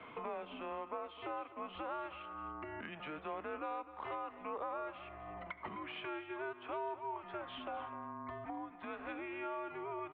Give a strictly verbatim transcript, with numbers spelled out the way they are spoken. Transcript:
بشر بشر گذشت این جدال لبخند و عشق گوشه تابوت شب مونده هی آلود